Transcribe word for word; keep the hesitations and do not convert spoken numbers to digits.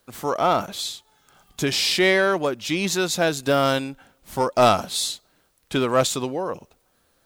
for us to share what Jesus has done for us to the rest of the world.